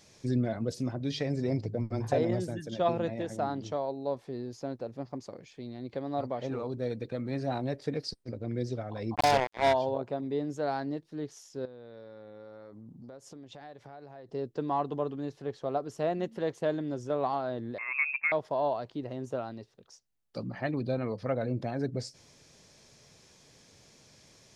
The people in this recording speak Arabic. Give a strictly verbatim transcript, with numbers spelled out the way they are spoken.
ما- بس ما حددوش هينزل امتى، كمان سنة مثلا هينزل شهر سنتين اي حاجة تسعة من إن دي؟ شاء الله في سنة ألفين وخمسة وعشرين، يعني كمان طب أربع حلو شهور قوي. ده ده كان بينزل على نتفليكس ولا كان بينزل على ايه اه بالظبط اه عشان؟ هو كان بينزل على نتفليكس، آه، بس مش عارف هل هيتم عرضه برضه بنتفليكس ولا لا، بس هي نتفليكس هي اللي منزله الع- ال- فاه اكيد هينزل على نتفليكس. طب ما حلو ده، انا بتفرج عليه. انت عايزك بس